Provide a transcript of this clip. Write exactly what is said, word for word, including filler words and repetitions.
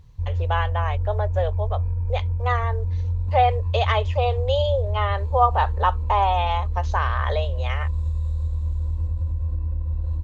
ที่บ้านได้ก็มาเจอพวกแบบเนี่ยงานเทรน เอ ไอ training งานพวกแบบรับแปลภาษาอะไรอย่างเงี้ย